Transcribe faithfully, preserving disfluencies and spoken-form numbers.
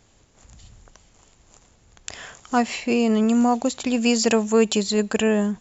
афина не могу с телевизора выйти из игры